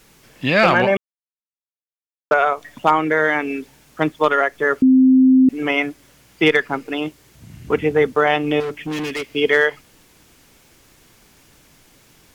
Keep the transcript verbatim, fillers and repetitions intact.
Yeah. So my well, name is the founder and principal director of Maine Theater Company, which is a brand new community theater